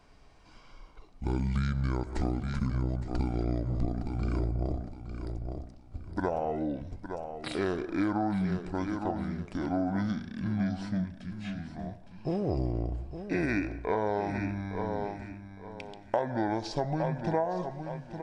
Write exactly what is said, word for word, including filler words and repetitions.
La linea tra Piemonte e la Lombardia. Bravo, bravo. Eh, ero lì praticamente, ero lì lì sul Ticino. Oh. E um, um, allora siamo entrati